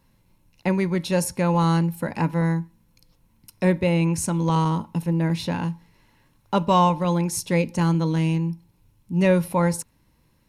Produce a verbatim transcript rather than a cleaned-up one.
and we would just go on forever, obeying some law of inertia, a ball rolling straight down the lane, no force